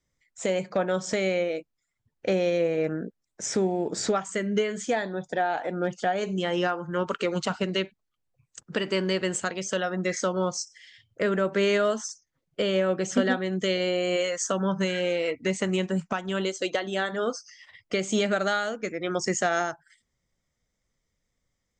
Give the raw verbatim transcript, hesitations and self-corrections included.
se desconoce eh, su, su ascendencia en nuestra, en nuestra etnia, digamos, ¿no? Porque mucha gente pretende pensar que solamente somos europeos eh, o que solamente somos de, descendientes de españoles o italianos, que sí es verdad que tenemos esa,